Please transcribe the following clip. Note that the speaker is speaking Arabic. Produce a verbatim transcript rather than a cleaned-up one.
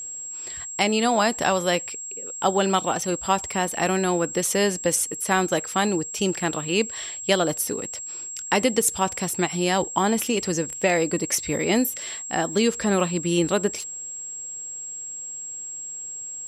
And you know what? I was like, أول مرة أسوي podcast. I don't know what this is, بس it sounds like fun. والteam كان رهيب. يلا let's do it. I did this podcast مع هي. Honestly, it was a very good experience. uh, ضيوف كانوا رهيبين. ردت